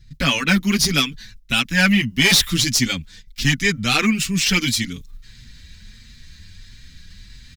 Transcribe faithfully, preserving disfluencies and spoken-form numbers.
একটা অর্ডার করেছিলাম, তাতে আমি বেশ খুশি ছিলাম। খেতে দারুণ সুস্বাদু ছিল।